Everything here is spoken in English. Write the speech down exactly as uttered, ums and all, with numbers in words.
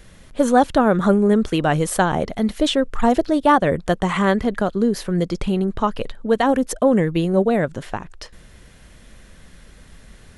His left arm hung limply by his side, and Fisher privately gathered that the hand had got loose from the detaining pocket without its owner being aware of the fact.